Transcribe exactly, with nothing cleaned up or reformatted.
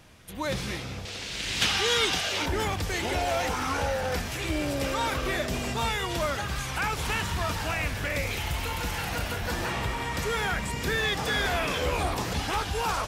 With me. You! You're a big guy! Rocket! Fireworks! How's this for a plan B? Drax! Pig down! Hop,